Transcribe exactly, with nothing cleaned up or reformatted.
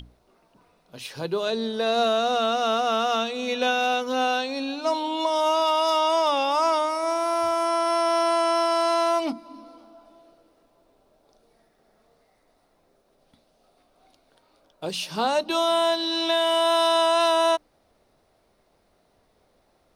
أشهد أن لا إله إلا الله أشهد أن لا